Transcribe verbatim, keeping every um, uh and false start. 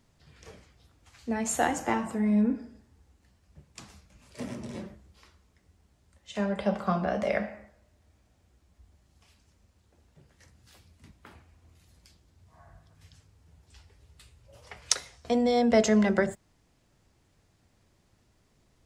Nice size bathroom. Shower tub combo there. And then bedroom number three.